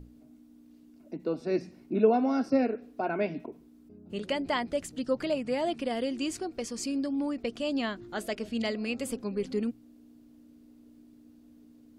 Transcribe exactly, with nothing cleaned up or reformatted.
Entonces, y lo vamos a hacer para México. El cantante explicó que la idea de crear el disco empezó siendo muy pequeña, hasta que finalmente se convirtió en un